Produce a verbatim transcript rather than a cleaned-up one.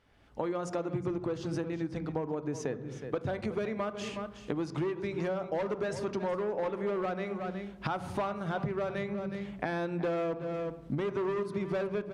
Or you ask other people the questions and then you think about what they said. But thank you very much. It was great being here. All the best for tomorrow. All of you are running. Have fun, happy running. And uh, may the roads be velvet.